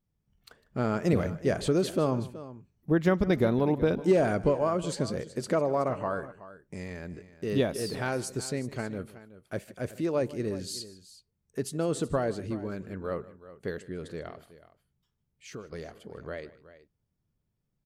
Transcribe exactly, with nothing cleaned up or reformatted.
Uh, anyway, yeah, so this film... We're jumping the gun a little bit. Yeah, but well, I was just going to say, it's got a lot of heart, and it, yes. it has the same kind of... I, f- I feel like it is... It's no surprise that he went and wrote Ferris Bueller's Day Off shortly afterward, right?